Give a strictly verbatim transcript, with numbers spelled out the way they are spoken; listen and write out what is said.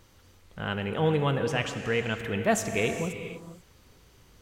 Um, and the only one that was actually brave enough to investigate was